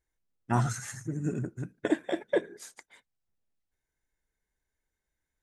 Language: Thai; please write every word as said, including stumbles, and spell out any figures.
เนาะ